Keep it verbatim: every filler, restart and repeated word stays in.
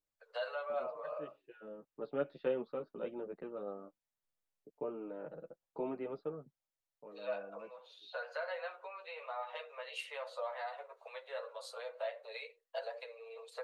ده اللي ما بقى. سمعتش ما سمعتش أي مسلسل أجنبي كده يكون آه، كوميدي مثلا، ولا لا، مالكش فيه؟ مسلسلات أجنبي كوميدي ما أحب، ماليش فيها بصراحة، يعني أحب الكوميديا المصرية بتاعتنا دي، لكن